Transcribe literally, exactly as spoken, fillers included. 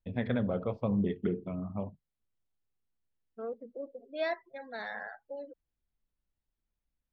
Thì hai cái này bà có phân biệt được ờ, không? Ừ, thì tôi cũng biết nhưng mà tôi